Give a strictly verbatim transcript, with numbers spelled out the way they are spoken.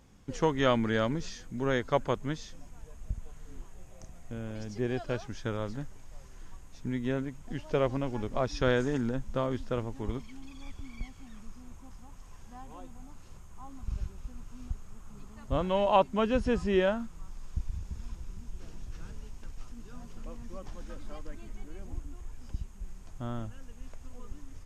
Çok yağmur yağmış. Burayı kapatmış. Ee, dere taşmış herhalde. Şimdi geldik üst tarafına kurduk. Aşağıya değil de daha üst tarafa kurduk. Lan o atmaca sesi ya. Bak şu atmaca sağdaki görüyor musun? Ha.